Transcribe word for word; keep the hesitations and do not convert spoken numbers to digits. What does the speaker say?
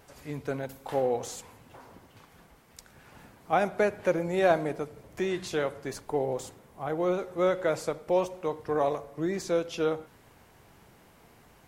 internet course. I am Petteri Niemi, the teacher of this course. I work as a postdoctoral researcher